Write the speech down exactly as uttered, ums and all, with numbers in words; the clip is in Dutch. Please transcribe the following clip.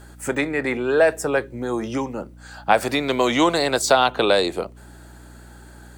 verdiende hij letterlijk miljoenen. Hij verdiende miljoenen in het zakenleven.